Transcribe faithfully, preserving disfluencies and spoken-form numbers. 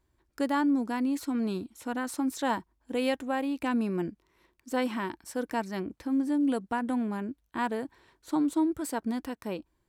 गोदान मुगानि समनि सरासनस्रा रैयतवारि गामिमोन, जायहा सोरखारजों थोंजों लोब्बा दंमोन आरो सम सम फोसाबनो थाखाय